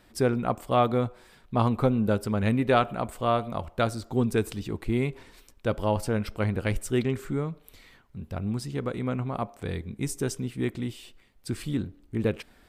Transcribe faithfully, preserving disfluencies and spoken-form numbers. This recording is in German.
Zellenabfrage machen können, dazu meine Handydaten abfragen. Auch das ist grundsätzlich okay. Da braucht es halt entsprechende Rechtsregeln für. Und dann muss ich aber immer nochmal abwägen. Ist das nicht wirklich zu viel? Will der